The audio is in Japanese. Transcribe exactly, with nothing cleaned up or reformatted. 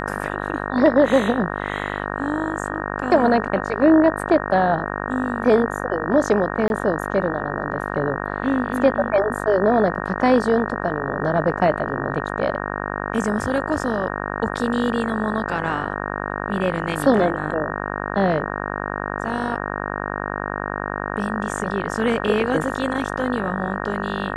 ああ、そっでもなんか。か自分がつけたうん。点数、もしも点数をつけるならなんですけど、うんうつけた点んうん。数のなんか高い順とかにも並べ替えたりもできて、え、でもそれこそお気に入りのものから見れるねみそうたいな。なんですよ。はザ、便利すい。ぎる。それ映画好きな人には本当に